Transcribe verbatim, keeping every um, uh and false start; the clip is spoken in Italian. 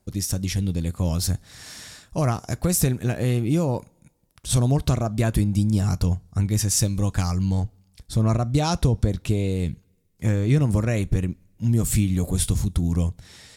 ti sta dicendo delle cose. Ora, questo è, eh, io sono molto arrabbiato e indignato, anche se sembro calmo. Sono arrabbiato perché eh, io non vorrei per un mio figlio questo futuro.